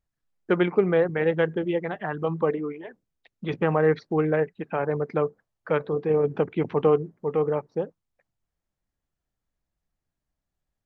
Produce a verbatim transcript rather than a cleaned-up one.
तो बिल्कुल मैं मेरे घर पे भी एक है ना एल्बम पड़ी हुई है, जिसमें हमारे स्कूल लाइफ के सारे मतलब करतूते और तब की फोटो फोटोग्राफ्स है।